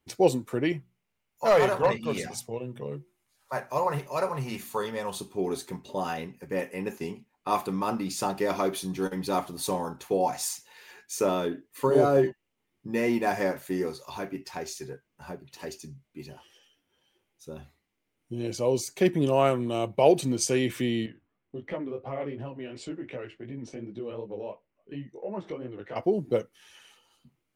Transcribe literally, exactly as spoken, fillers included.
It wasn't pretty. Oh, yeah, Grant got to the Sporting Globe. Mate, I don't want to. I don't want to hear Fremantle supporters complain about anything after Monday sunk our hopes and dreams after the siren twice. So, Freo, oh. now you know how it feels. I hope you tasted it. I hope it tasted bitter. So, yes, I was keeping an eye on uh, Bolton to see if he would come to the party and help me on Supercoach, but he didn't seem to do a hell of a lot. He almost got the end of a couple, but